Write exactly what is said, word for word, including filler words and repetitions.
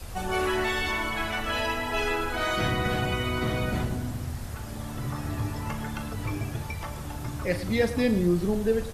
S B S ਦੇ news room ਦੇ ਵਿੱਚ